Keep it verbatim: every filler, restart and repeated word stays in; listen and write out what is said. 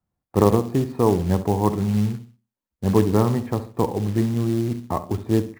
Proroci jsou nepohodlní, neboť velmi často obviňují a usvědčují